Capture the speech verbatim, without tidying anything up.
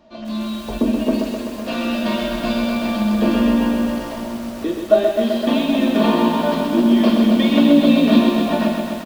If I could see you, would you be